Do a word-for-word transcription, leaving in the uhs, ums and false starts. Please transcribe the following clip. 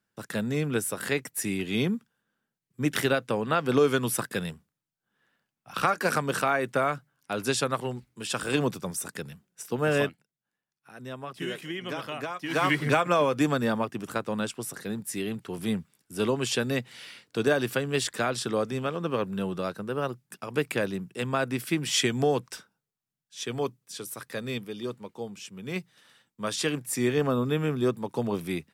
שחקנים לשחק צעירים, מתחילת העונה, ולא הבאנו שחקנים. אחר כך המחאה הייתה, על זה שאנחנו משחררים את אותם שחקנים. זאת אומרת, אני אמרתי, גם לאוהדים אני אמרתי בתחילת העונה, יש פה שחקנים צעירים טובים, זה לא משנה, אתה יודע, לפעמים יש קהל של אוהדים, אני לא מדבר על בני יהודה, רק אני מדבר על הרבה קהלים, הם מעדיפים שמות, שמות של שחקנים ולהיות מקום שמיני, מאשר עם צעירים אנונימיים להיות מקום רביעי.